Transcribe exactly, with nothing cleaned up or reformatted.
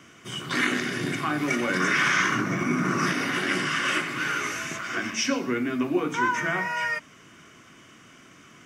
Tidal wave. And children in the woods are trapped